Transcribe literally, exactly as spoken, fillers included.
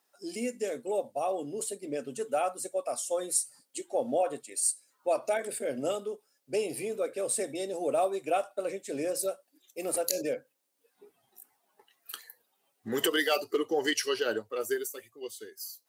líder global no segmento de dados e cotações de commodities. Boa tarde, Fernando. Bem-vindo aqui ao C B N Rural e grato pela gentileza em nos atender. Muito obrigado pelo convite, Rogério. É um prazer estar aqui com vocês.